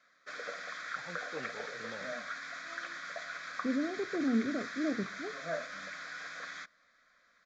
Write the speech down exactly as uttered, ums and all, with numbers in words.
한국 돈 이거 얼마야? 요즘 한국 돈은 일억, 일억 오천?